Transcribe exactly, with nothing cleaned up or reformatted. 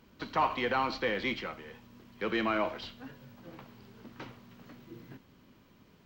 To talk to you downstairs, each of you. He'll be in my office.